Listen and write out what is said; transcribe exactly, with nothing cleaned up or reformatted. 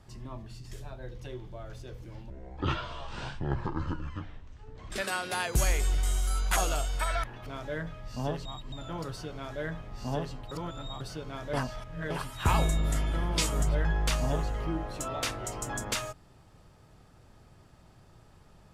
Number. She sitting out there at the table by herself. You know. And I'm like, wait, hold up. Out there. Uh-huh. Said, my, my daughter sitting out there. She uh-huh. said she going out sitting out there. Uh-huh. How? There. Uh-huh. She cute. She like.